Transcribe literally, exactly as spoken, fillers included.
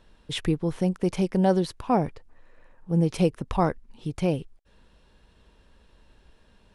Selfish people think they take another's part when they take the part he takes.